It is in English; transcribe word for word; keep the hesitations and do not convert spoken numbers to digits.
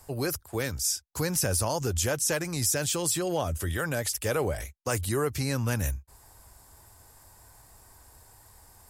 with Quince. Quince has all the jet-setting essentials you'll want for your next getaway, like European linen,